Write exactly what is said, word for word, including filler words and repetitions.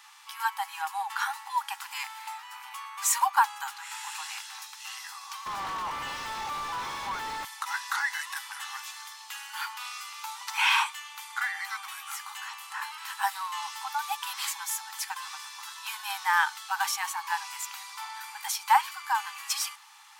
旧あたりはもう観光客ですごかったということで、海外行ったんだよマジね。海外行ったんだよすごかった。あのこのね ケービーエス のすぐ近くのところに有名な和菓子屋さんがあるんですけれども、私大福買うのにいちじ